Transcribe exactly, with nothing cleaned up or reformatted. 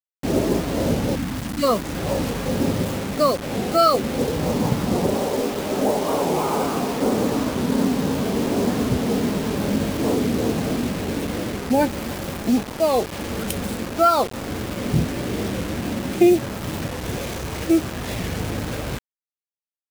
Go. Go. Go. More. Go. Go.